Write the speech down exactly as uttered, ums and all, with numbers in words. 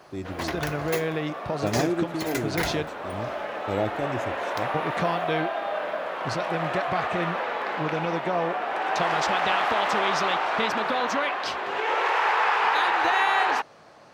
Still in a really positive, comfortable position. What we can't do is let them get back in with another goal. Thomas went down far too easily. Here's McGoldrick.